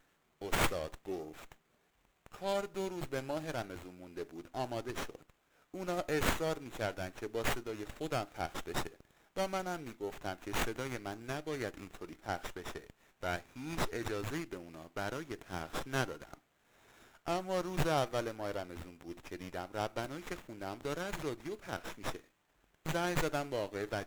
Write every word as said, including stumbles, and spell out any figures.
استاد گفت کار دو روز به ماه رمضون مونده بود آماده شد. اونا اصرار میکردن که با صدای خودم پخش بشه و منم میگفتم که صدای من نباید اینطوری پخش بشه و هیچ اجازه‌ای به اونا برای پخش ندادم. اما روز اول ماه رمضون بود که دیدم ربنایی که خوندم داره از رادیو پخش میشه. زنگ زدم با آقای